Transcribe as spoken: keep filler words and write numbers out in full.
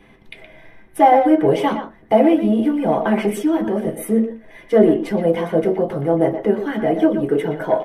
在微博上，白瑞怡拥有二十七万多粉丝，这里成为她和中国朋友们对话的又一个窗口。